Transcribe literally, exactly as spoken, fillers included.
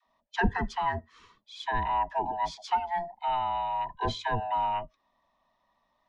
Jakarta, så på universitetet, øh, og som øh,